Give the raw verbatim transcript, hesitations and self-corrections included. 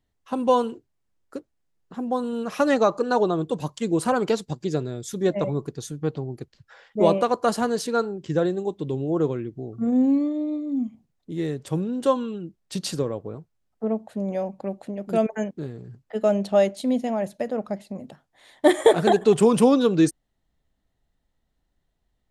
한번 끝, 한번 한 회가 끝나고 나면 또 바뀌고 사람이 계속 바뀌잖아요. 수비했다 네. 공격했다 수비했다 공격했다. 네. 왔다 갔다 하는 시간 기다리는 것도 너무 오래 걸리고 음. 이게 점점 지치더라고요. 그렇군요. 그렇군요. 근데, 그러면 네. 그건 저의 취미 생활에서 빼도록 하겠습니다. 아 근데 또 좋은 좋은 점도 있어요.